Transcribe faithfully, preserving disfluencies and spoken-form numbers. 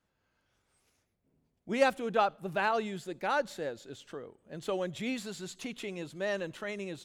We have to adopt the values that God says is true. And so when Jesus is teaching his men and training his